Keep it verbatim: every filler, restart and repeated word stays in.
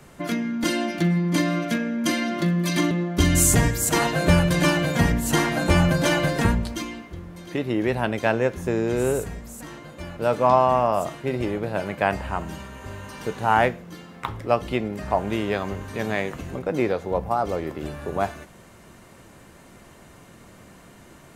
พิถีพิถันในการเลือกซื้อแล้วก็พิถีพิถันในการทำสุดท้ายเรากินของดียังยังไงมันก็ดีต่อสุขภาพเราอยู่ดีถูกไหม